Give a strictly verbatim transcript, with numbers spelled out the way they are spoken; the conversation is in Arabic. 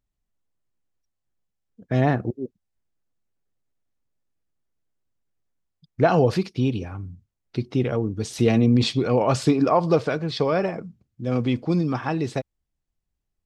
اه قول. لا هو في كتير يا عم، في كتير قوي، بس يعني مش هو اصل الافضل في اكل الشوارع لما بيكون المحل سيء.